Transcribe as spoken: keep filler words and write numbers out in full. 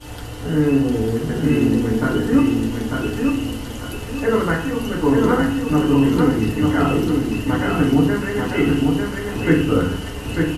Εν τω μεταξύ έχουμε το ρόλο να το μιλήσουμε φυσικά, να κάνουμε μόντε, να κάνουμε μόντε,